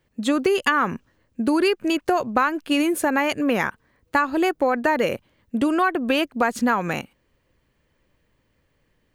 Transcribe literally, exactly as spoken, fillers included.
ᱡᱩᱫᱤ ᱟᱢ ᱫᱩᱨᱤᱵ ᱱᱤᱛᱚᱜ ᱵᱟᱝ ᱠᱤᱨᱤᱧ ᱥᱟᱱᱟᱭᱮᱫ ᱢᱮᱭᱟ, ᱛᱟᱦᱞᱮ ᱯᱚᱨᱫᱟ ᱨᱮ 'ᱰᱩ ᱱᱚᱴ ᱵᱮᱜᱽ' ᱵᱟᱪᱷᱱᱟᱣ ᱢᱮ ᱾